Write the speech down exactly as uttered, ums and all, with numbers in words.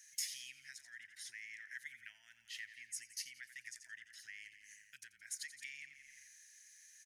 team has already played, or every non-Champions League team, I think, has already played a domestic game.